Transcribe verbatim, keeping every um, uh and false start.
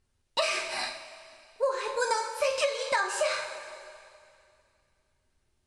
我还不能在这里倒下。